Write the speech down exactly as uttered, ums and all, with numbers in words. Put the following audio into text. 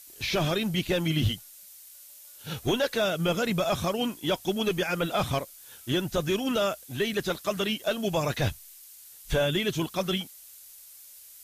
شهر بكامله. هناك مغاربة آخرون يقومون بعمل آخر، ينتظرون ليلة القدر المباركة. فليلة القدر